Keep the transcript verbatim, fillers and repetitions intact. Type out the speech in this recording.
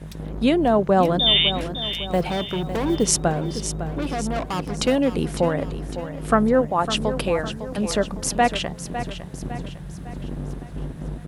You know well you enough know well enough that had we been disposed, we had no opportunity for it, from your watchful care and circumspection.